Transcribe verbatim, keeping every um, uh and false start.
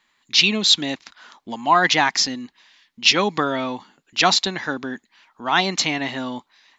Geno Smith, Lamar Jackson, Joe Burrow, Justin Herbert, Ryan Tannehill,